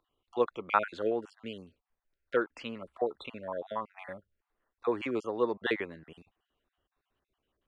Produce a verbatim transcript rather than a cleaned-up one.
looked about as old as me, thirteen or fourteen or along there, though he was a little bigger than me.